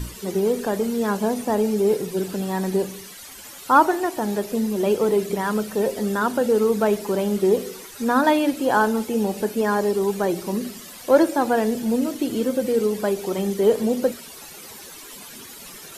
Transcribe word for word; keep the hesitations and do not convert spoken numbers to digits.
அது கடுமையாக சரிந்து விற்பனையானது. ஆபரண தங்கத்தின் விலை ஒரு கிராமுக்கு நாற்பது ரூபாய் குறைந்து நாலாயிரத்தி அறுநூற்றி முப்பத்தி ஆறு ரூபாய்க்கும், ஒரு சவரன் முன்னூற்றி இருபது ரூபாய் குறைந்து முப்பத்தி